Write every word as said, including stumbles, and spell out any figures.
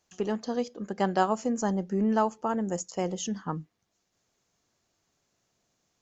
Schauspielunterricht und begann daraufhin seine Bühnenlaufbahn im westfälischen Hamm.